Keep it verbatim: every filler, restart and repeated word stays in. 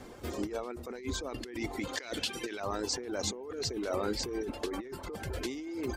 y a Valparaíso a verificar el avance de las obras, el avance del proyecto y